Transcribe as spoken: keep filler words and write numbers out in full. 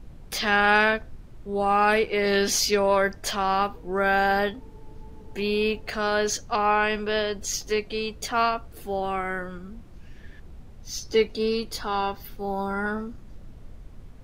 Tag, why is your top red? Because I'm in sticky top form. Sticky top form.